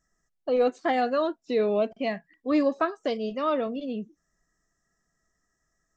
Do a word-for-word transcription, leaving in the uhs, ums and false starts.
哎呦，猜了这么久，我的天！喂，我放水你这么容易，你